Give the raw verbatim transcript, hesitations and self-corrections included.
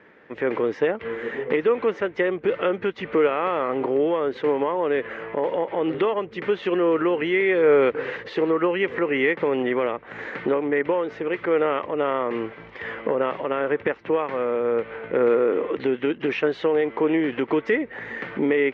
On fait un concert et donc on s'en tient un, peu, un petit peu là. En gros, en ce moment, on, est, on, on dort un petit peu sur nos lauriers, euh, sur nos lauriers fleuris, comme on dit, voilà. Donc, mais bon, c'est vrai qu'on a, on a, on a, on a un répertoire euh, euh, de, de, de chansons inconnues de côté, mais